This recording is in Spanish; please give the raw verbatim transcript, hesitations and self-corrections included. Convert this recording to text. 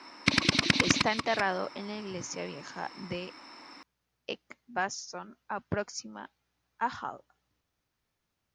Está enterrado en la iglesia vieja de Edgbaston, próxima a Hull.